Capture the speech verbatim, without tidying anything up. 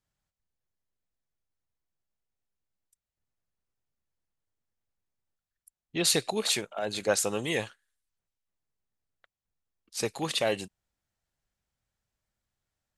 E você curte a de gastronomia? Você curte a de...